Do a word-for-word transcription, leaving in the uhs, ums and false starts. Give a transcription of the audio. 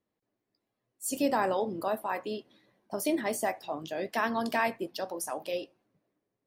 司機大佬唔該快啲，頭先喺石塘咀嘉安街跌咗部手機